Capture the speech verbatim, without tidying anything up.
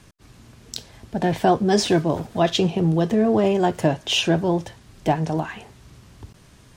But I felt miserable watching him wither away like a shriveled dandelion.